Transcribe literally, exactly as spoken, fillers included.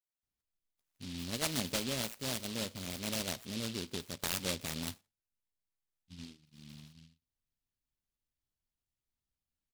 อืมแล้วก็เหมือนจะแยกแยกกันด้วยใช่ไหมไม่ได้แบบไม่ได้อยู่จุดสตาร์ทเดียวกันนะอืม